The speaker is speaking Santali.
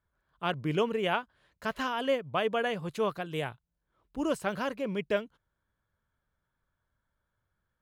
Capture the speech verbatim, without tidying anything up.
ᱟᱨ ᱵᱤᱞᱚᱢ ᱨᱮᱭᱟᱜ ᱠᱟᱛᱷᱟ ᱟᱞᱮ ᱵᱟᱭ ᱵᱟᱰᱟᱭ ᱦᱚᱪᱚ ᱟᱠᱟᱫ ᱞᱮᱭᱟ ᱾ ᱯᱩᱨᱟᱹ ᱥᱟᱸᱜᱷᱟᱨ ᱜᱮ ᱢᱤᱫᱴᱟᱝ